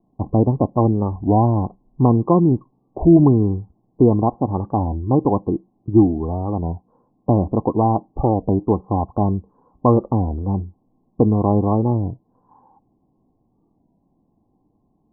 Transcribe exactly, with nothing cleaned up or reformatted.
ออกไปตั้งแต่ต้นนะว่ามันก็มีคู่มือเตรียมรับสถานการณ์ไม่ปกติอยู่แล้วนะแต่ปรากฏว่าพอไปตรวจสอบกันเปิดอ่านกันเป็นร้อยๆหน้า